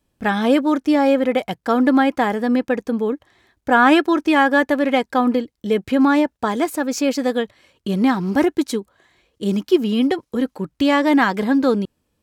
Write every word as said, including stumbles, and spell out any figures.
പ്രായപൂർത്തിയായവരുടെ അക്കൗണ്ടുമായി താരതമ്യപ്പെടുത്തുമ്പോൾ പ്രായപൂർത്തിയാകാത്തവരുടെ അക്കൗണ്ടിൽ ലഭ്യമായ പല സവിശേഷതകൾ എന്നെ അമ്പരപ്പിച്ചു. എനിക്ക് വീണ്ടും ഒരു കുട്ടിയാകാൻ ആഗ്രഹം തോന്നി.